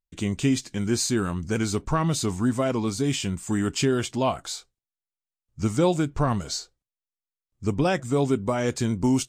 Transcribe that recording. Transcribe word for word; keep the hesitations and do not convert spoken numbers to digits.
encased in this serum that is a promise of revitalization for your cherished locks. The Velvet Promise. The Black Velvet Biotin Boost